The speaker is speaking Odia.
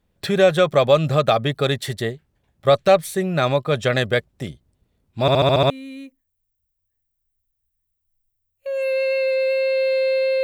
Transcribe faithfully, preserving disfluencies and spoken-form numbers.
ପୃଥ୍ୱୀରାଜ ପ୍ରବନ୍ଧ ଦାବି କରିଛି ଯେ ପ୍ରତାପ ସିଂ ନାମକ ଜଣେ ବ୍ୟକ୍ତି ମ